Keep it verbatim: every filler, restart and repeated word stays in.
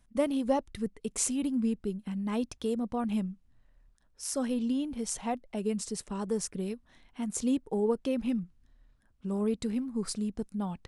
Then he wept with exceeding weeping, and night came upon him. So he leaned his head against his father's grave, and sleep overcame him. Glory to him who sleepeth not,